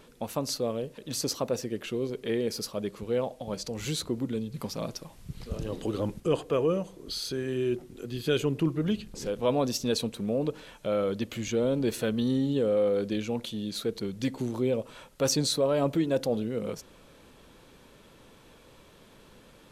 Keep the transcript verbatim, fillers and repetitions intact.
En fin de soirée, il se sera passé quelque chose et ce sera à découvrir en restant jusqu'au bout de la nuit du conservatoire. Il y a un programme heure par heure, c'est à destination de tout le public ? C'est vraiment à destination de tout le monde, euh, des plus jeunes, des familles, euh, des gens qui souhaitent découvrir, passer une soirée un peu inattendue. Euh.